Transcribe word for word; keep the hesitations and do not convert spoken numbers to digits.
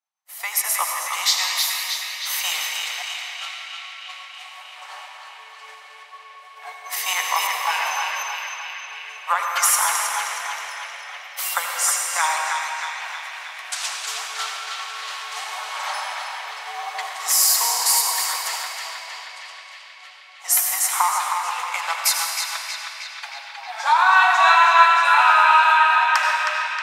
Faces of the patient, fear. Fear of the man. Right beside me. Friends die. It's so, so fleeting. Is this how I will end up to?